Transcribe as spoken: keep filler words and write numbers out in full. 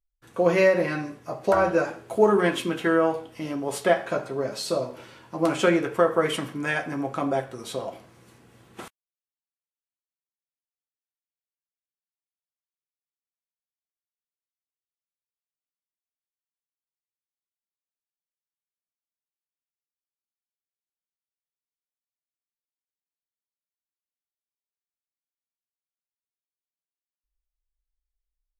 go ahead and apply the quarter inch material and we'll stack cut the rest. So I'm going to show you the preparation from that and then we'll come back to the saw.